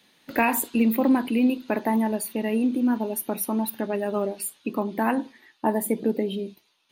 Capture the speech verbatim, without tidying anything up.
En tot cas, l'informe clínic pertany a l'esfera íntima de les persones treballadores i, com tal, ha de ser protegit.